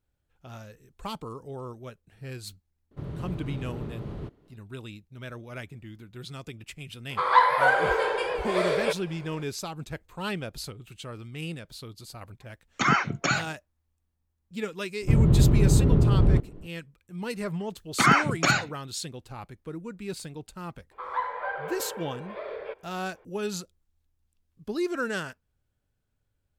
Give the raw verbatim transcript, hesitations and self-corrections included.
uh, proper, or what has come to be known, and you know, really, no matter what I can do, there, there's nothing to change the name. Uh, what would eventually be known as Sovereign Tech Prime episodes, which are the main episodes of Sovereign Tech. Uh, you know, like it, it would just be a single topic, and it might have multiple stories around a single topic, but it would be a single topic. This one uh, was, believe it or not,